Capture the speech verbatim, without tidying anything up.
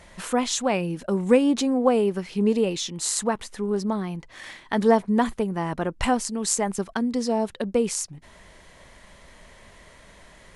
A fresh wave, a raging wave of humiliation swept through his mind, and left nothing there but a personal sense of undeserved abasement.